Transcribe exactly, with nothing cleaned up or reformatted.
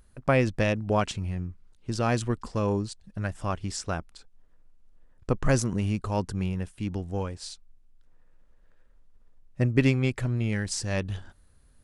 sat by his bed watching him. His eyes were closed, and I thought he slept. But presently he called to me in a feeble voice, and bidding me come near, said,